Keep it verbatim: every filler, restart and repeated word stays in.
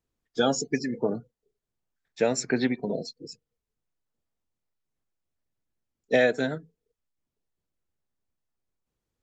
Can sıkıcı bir konu. Can sıkıcı bir konu açıkçası. Evet. Hı.